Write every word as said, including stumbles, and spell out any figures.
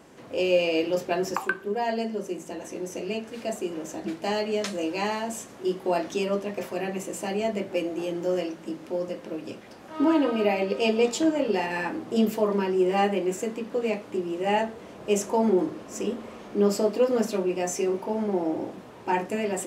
eh, los planos estructurales, los de instalaciones eléctricas, hidrosanitarias, de gas y cualquier otra que fuera necesaria dependiendo del tipo de proyecto. Bueno, mira, el, el hecho de la informalidad en este tipo de actividad es común, ¿sí? Nosotros, nuestra obligación como parte de la